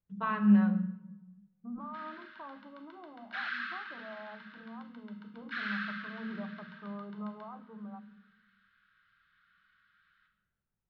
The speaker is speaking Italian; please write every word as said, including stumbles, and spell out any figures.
Fan. Ma non so, secondo me, eh, diciamo che alcuni anni effettivamente non ha fatto musica, ha fatto il nuovo album,